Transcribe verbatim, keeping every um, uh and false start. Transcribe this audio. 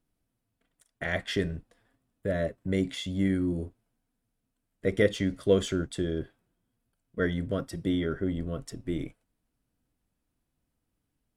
action that makes you, that gets you closer to where you want to be or who you want to be.